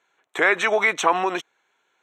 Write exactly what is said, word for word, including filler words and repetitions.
돼지고기 전문